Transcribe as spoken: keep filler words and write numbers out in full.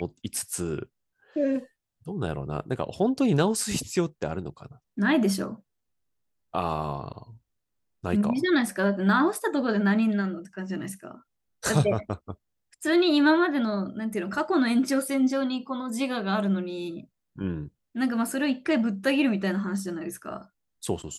いつつ、うん、どうなんやろうな。なんか本当に直す必要ってあるのかな。ないでしょ。ああ、ないか。いいじゃないですか。だって直したところで何になるのって感じじゃないですか。だって普通に今までのなんていうの過去の延長線上にこの自我があるのに、うん、なんかまあそれを一回ぶった切るみたいな話じゃないですか。そうそうそ